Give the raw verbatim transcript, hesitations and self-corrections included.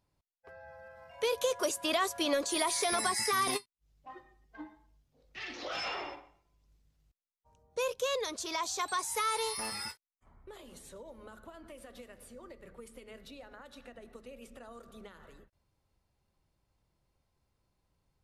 Perché questi rospi non ci lasciano passare? Perché non ci lascia passare? Ma insomma, quanta esagerazione per questa energia magica dai poteri straordinari!